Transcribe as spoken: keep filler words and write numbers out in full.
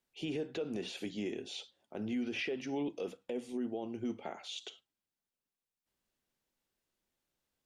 He had done this for years, and knew the schedule of every one who passed.